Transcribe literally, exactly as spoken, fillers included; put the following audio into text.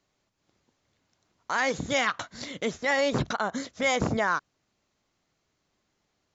айстик истеричка песня